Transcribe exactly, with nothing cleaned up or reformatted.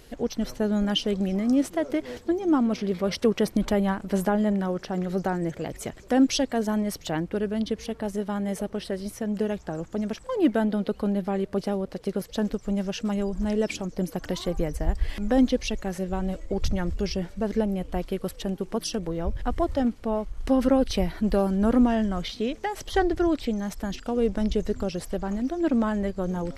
Uczniów z terenu naszej gminy niestety no nie ma możliwości uczestniczenia w zdalnym nauczaniu, w zdalnych lekcjach. Ten przekazany sprzęt, który będzie przekazywany za pośrednictwem dyrektorów, ponieważ oni będą dokonywali podziału takiego sprzętu, ponieważ mają najlepszą w tym zakresie wiedzę, będzie przekazywany uczniom, którzy bezwzględnie takiego sprzętu potrzebują, a potem po powrocie do normalności ten sprzęt wróci na stan szkoły i będzie wykorzystywany do normalnego nauczania.